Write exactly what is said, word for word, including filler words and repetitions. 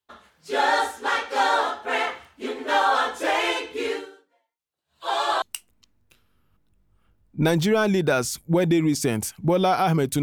Just like a prayer, you know I'll take you. Oh. Nigerian leaders, were they recent? Bola Ahmed